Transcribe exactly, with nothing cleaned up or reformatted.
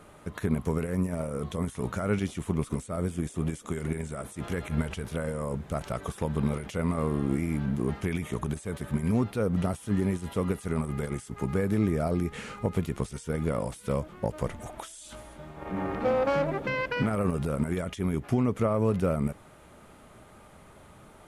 Nepoverenja Tomislavu Karadžiću, Fudbalskom savezu i sudijskoj organizaciji. Prekid meča je trajao, pa tako slobodno rečeno, i otprilike oko desetak minuta. Nastavljeni iza toga crveno-beli su pobedili, ali opet je posle svega ostao opor ukus. Naravno da navijači imaju puno pravo da